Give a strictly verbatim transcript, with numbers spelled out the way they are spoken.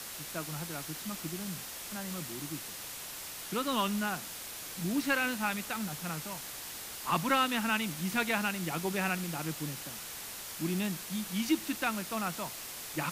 있다고는 하더라. 그렇지만 그들은 하나님을 모르고 있었어요. 그러던 어느 날 모세라는 사람이 딱 나타나서 아브라함의 하나님, 이삭의 하나님, 야곱의 하나님이 나를 보냈다. 우리는 이 이집트 땅을 떠나서